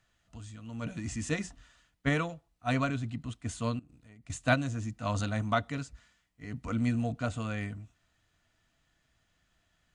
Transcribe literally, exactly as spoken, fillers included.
posición número dieciséis, pero hay varios equipos que son eh, que están necesitados de linebackers, eh, por el mismo caso de